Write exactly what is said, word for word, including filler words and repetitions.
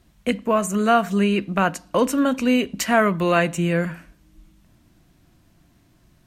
It was a lovely but ultimately terrible idea.